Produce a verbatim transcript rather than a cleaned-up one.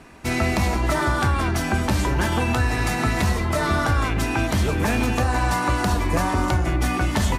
Suona com'è, l'ho prenotata.